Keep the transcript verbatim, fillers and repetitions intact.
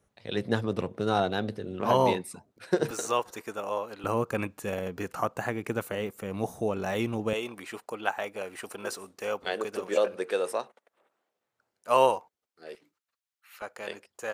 خلّتني أحمد ربنا على نعمة إن الواحد آه، بينسى. بالضبط كده آه، اللي هو كانت بيتحط حاجة كده في عي في مُخّه والّا عينه باين، بيشوف كل حاجة، بيشوف الناس قدّامه عينه وكده ومش بتبيض عارف كده صح؟ آه. أيوه. فكانت